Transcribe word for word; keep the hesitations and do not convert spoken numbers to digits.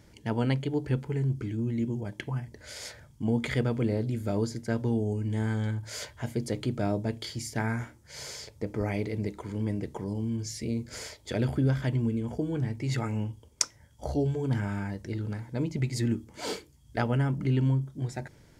La bona ke bo purple and blue le bo what what. Moo ke ge ba bolela di-vows tsa bona, ha fetsa ke bao ba kissa the bride and the groom and the grooms. Jwale go iwa honeymoon go monate jwang, go monate lona. Let me speak Zulu. La bona le le mo